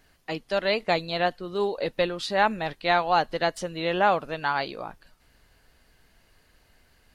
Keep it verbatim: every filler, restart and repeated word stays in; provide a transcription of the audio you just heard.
Aitorrek gaineratu du epe luzean merkeago ateratzen direla ordenagailuak.